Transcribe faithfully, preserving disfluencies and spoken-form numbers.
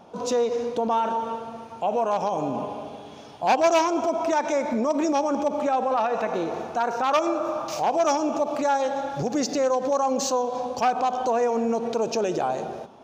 হচ্ছে তোমার অবরোহণ। অবরোহণ প্রক্রিয়াকে নগ্নিভবন প্রক্রিয়া বলা হয়ে থাকে। তার কারণ অবরোহণ প্রক্রিয়ায় ভূপৃষ্ঠের ওপর অংশ ক্ষয়প্রাপ্ত হয়ে অন্যত্র চলে যায়।